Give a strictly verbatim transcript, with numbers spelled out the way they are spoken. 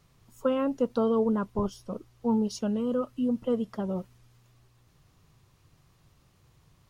Fue ante todo un apóstol, un misionero y un predicador.